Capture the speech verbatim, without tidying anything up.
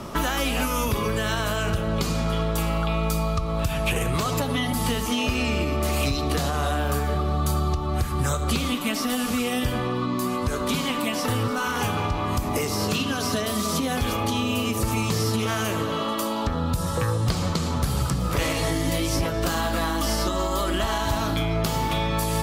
Hay luna remotamente digital. No tiene que hacer bien, no tiene que hacer mal. Es inocencia artificial. Prende y se apaga sola.